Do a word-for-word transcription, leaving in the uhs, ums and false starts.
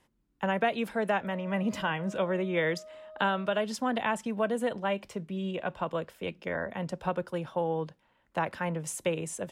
And I bet you've heard that many, many times over the years. Um, but I just wanted to ask you, what is it like to be a public figure and to publicly hold that kind of space of